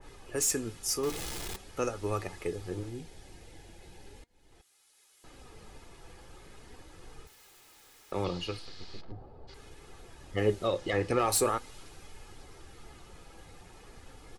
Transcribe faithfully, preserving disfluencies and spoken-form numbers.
تحس ان الصوت طلع بوجع كده، فاهمني؟ عمر عاشور. يعني اه يعني تامر عاشور